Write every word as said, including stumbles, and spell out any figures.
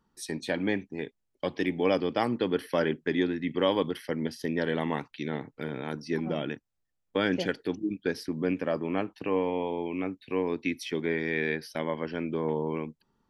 Essenzialmente ho tribolato tanto per fare il periodo di prova per farmi assegnare la macchina eh, aziendale. Poi a un Sì. certo punto è subentrato un altro, un altro tizio che stava facendo